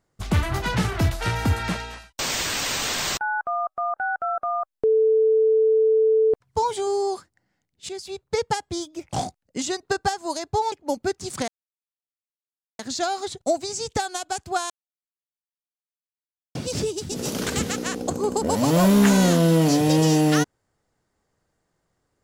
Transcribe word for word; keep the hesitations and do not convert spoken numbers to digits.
Bonjour, je suis Peppa Pig. Je ne peux pas vous répondre avec mon petit frère Georges. On visite un abattoir.